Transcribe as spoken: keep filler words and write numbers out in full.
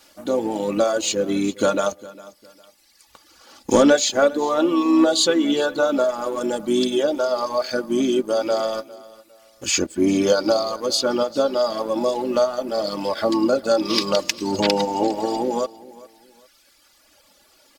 وحده لا شريك له، ونشهد أن سيدنا ونبينا وحبيبنا وشفيعنا وسندنا ومولانا محمدا عبده